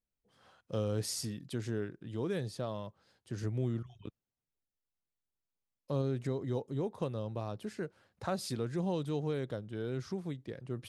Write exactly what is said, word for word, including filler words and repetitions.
呃，洗就是有点像就是沐浴露，呃，有有有可能吧，就是它洗了之后就会感觉舒服一点，就是